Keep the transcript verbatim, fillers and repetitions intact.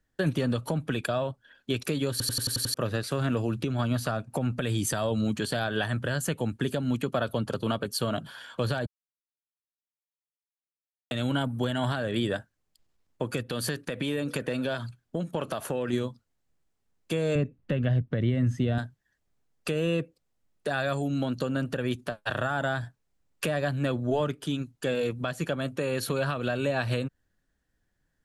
Te entiendo, es complicado y es que yo esos procesos en los últimos años se han complejizado mucho, o sea, las empresas se complican mucho para contratar una persona, o sea, tener una buena hoja de vida, porque entonces te piden que tengas un portafolio, que tengas experiencia, que te hagas un montón de entrevistas raras, que hagas networking, que básicamente eso es hablarle a gente